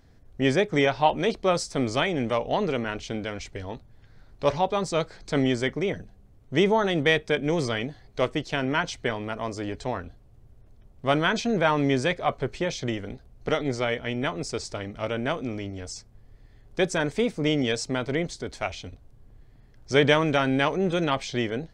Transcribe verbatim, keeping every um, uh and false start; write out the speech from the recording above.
Muziekleer helpt nicht bloß zum Sein, weil andere Menschen dann spielen, dort helpt uns auch zum Musik lernen. Wir wollen ein Bett das nur sein, dort wir können mitspielen mit unseren Gitarren. Wenn Menschen wollen Musik auf Papier schreiben, brauchen sie ein Notensystem oder Notenlinien. Das sind fünf Linien mit Reimstutfäschen. Sie tun dann Noten abschreiben